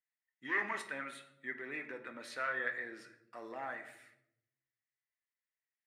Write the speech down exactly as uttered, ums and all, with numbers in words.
You Muslims, you believe that the Messiah is alive.